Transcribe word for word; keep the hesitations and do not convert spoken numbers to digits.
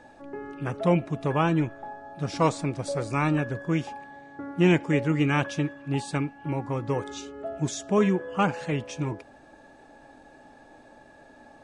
Na tom putovanju došao sam do saznanja do kojih ni na koji drugi način nisam mogao doći. U spoju arhaičnog